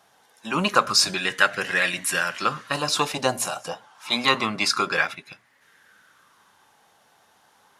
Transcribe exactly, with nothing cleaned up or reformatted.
L'unica possibilità per realizzarlo è la sua fidanzata, figlia di un discografica.